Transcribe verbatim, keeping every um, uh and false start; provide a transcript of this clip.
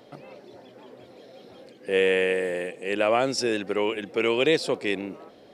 eh, el avance, del pro, el progreso que